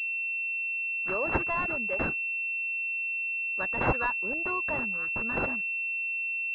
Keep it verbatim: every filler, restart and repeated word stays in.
用事があるんです。私は運動会に行きません。